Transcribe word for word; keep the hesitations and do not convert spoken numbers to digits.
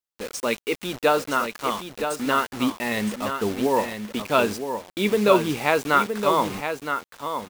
this. Like, if he does not like, come, if he does it's not come, the end of the world, because of the world. even though he has not even come, he has not come,